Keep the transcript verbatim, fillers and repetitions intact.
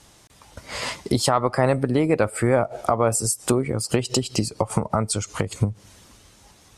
Ich habe keine Belege dafür, aber es ist durchaus richtig, dies offen anzusprechen.